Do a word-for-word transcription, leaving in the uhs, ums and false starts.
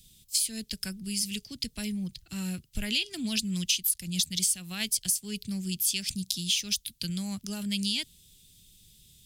все это как бы извлекут и поймут. А параллельно можно научиться, конечно, рисовать, освоить новые техники, еще что-то, но главное не это.